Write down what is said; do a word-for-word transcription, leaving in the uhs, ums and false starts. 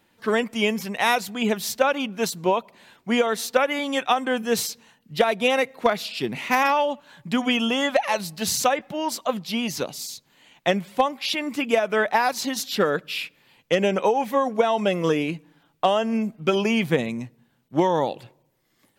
Corinthians, and as we have studied this book, we are studying it under this gigantic question: how do we live as disciples of Jesus and function together as His church in an overwhelmingly unbelieving world?